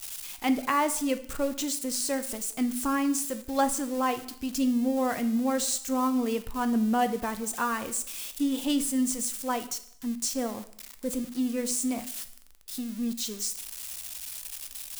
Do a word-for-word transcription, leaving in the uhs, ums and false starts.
And as he approaches the surface and finds the blessed light beating more and more strongly upon the mud about his eyes, he hastens his flight until, with an eager sniff, he reaches